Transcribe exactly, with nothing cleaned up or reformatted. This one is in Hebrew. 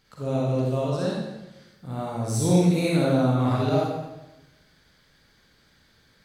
קרא בדבר הזה. הזום אין על המעלה